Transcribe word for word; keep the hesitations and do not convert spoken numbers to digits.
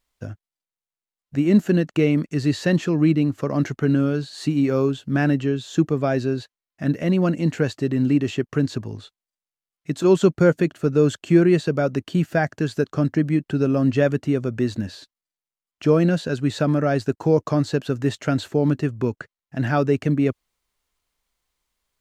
The Infinite Game is essential reading for entrepreneurs, C E Os, managers, supervisors, and anyone interested in leadership principles. It's also perfect for those curious about the key factors that contribute to the longevity of a business. Join us as we summarize the core concepts of this transformative book and how they can be applied